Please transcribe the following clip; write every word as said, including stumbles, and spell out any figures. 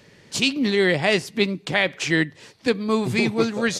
Tingler has been captured. The movie will resume.